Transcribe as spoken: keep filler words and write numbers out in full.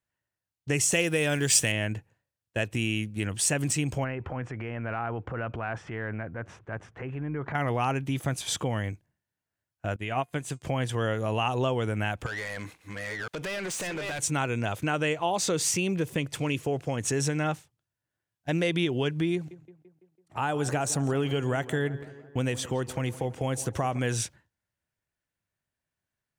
They say they understand that the, you know, seventeen point eight points a game that Iowa put up last year, and that, that's that's taking into account a lot of defensive scoring. Uh, the offensive points were a lot lower than that per game. But they understand that that's not enough. Now, they also seem to think twenty-four points is enough, and maybe it would be. Iowa's got some really good record when they've scored twenty-four points. The problem is